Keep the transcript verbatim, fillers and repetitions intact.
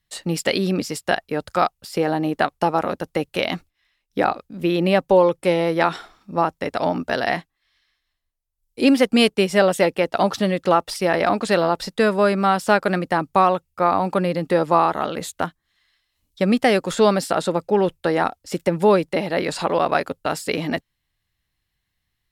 niistä ihmisistä, jotka siellä niitä tavaroita tekee. Ja viiniä polkee ja vaatteita ompelee. Ihmiset miettii sellaisiakin, että onko ne nyt lapsia ja onko siellä lapsityövoimaa, saako ne mitään palkkaa, onko niiden työ vaarallista. Ja mitä joku Suomessa asuva kuluttaja sitten voi tehdä, jos haluaa vaikuttaa siihen, että